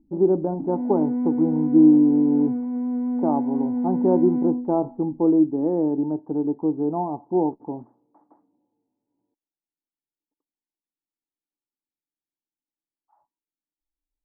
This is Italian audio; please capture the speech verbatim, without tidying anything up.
servirebbe anche a questo, quindi cavolo, anche a rinfrescarsi un po' le idee, rimettere le cose, no, a fuoco.